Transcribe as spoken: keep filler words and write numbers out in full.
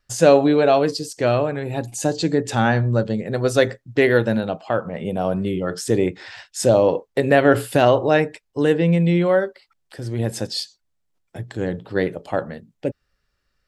So we would always just go, and we had such a good time living, and it was like bigger than an apartment, you know, in New York City. So it never felt like living in New York because we had such a good, great apartment. But